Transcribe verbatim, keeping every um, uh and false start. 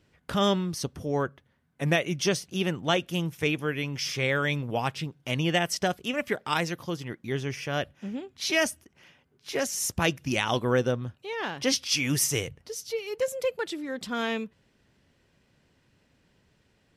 come support, and that it just even liking, favoriting, sharing, watching any of that stuff, even if your eyes are closed and your ears are shut, mm-hmm. just just spike the algorithm. Yeah. Just juice it. Just it doesn't take much of your time.